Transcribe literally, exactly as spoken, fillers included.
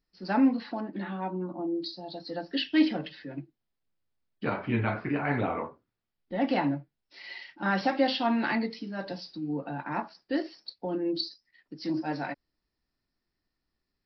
zusammengefunden haben und äh, dass wir das Gespräch heute führen. Ja, vielen Dank für die Einladung. Sehr gerne. Äh, ich habe ja schon angeteasert, dass du äh, Arzt bist und beziehungsweise